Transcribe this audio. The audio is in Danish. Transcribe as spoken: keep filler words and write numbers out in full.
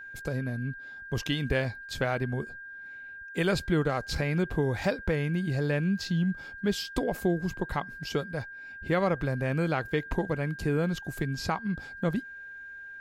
efter hinanden, måske endda tværtimod. Ellers blev der trænet på halv bane i halvanden time med stor fokus på kampen søndag. Her var der blandt andet lagt vægt på, hvordan kæderne skulle finde sammen, når vi